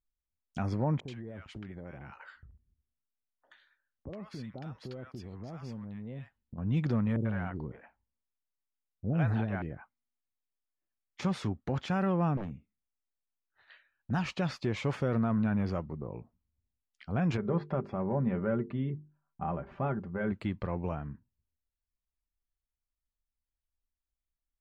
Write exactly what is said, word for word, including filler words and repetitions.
A zvonček je až pri dverách. Prosím tam stojacich o zazvonenie, no nikto nereaguje. Len hľadia. Čo sú počarovaní? Našťastie šofér na mňa nezabudol. Lenže dostať sa von je veľký, ale fakt veľký problém.